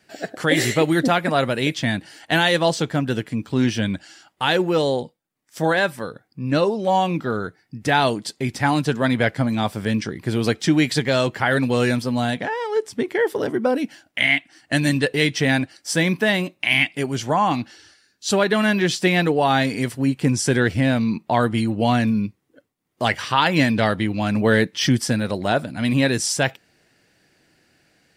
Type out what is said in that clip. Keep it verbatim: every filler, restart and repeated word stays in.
crazy. But we were talking a lot about eight chan, and I have also come to the conclusion I will forever no longer doubt a talented running back coming off of injury, because it was like two weeks ago, Kyron Williams, I'm like, ah, let's be careful, everybody. Eh. And then Achane, same thing. Eh. It was wrong. So I don't understand why, if we consider him R B one, like high end R B one, where it shoots in at eleven. I mean, he had his second